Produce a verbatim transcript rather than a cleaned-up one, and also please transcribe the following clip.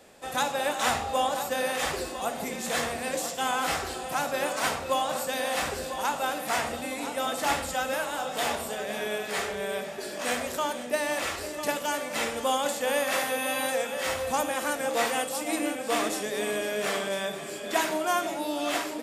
تب عباس آتیش عشقم، تب عباس اول فضلی یا شب شب عباسه. نمیخواد دل که غمگین باشه، کام همه باید شیرین باشه. گمونم بود